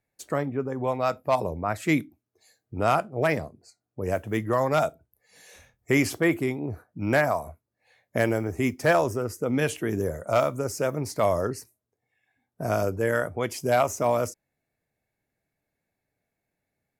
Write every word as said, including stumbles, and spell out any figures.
stranger they will not follow. My sheep, not lambs. We have to be grown up. He's speaking now. And then he tells us the mystery there of the seven stars uh, there, which thou sawest.